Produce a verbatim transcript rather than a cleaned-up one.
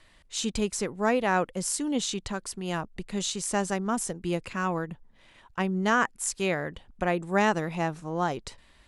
She takes it right out as soon as she tucks me up because she says I mustn't be a coward. I'm not scared, but I'd rather have the light.